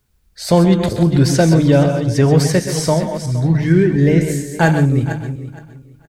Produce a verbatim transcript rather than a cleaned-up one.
cent huit route de Samoya, zéro sept, cent Boulieu-lès-Annonay